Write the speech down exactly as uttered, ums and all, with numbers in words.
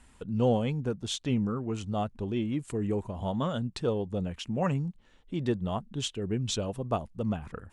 But knowing that the steamer was not to leave for Yokohama until the next morning, he did not disturb himself about the matter.